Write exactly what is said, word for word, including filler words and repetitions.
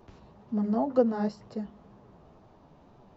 много насти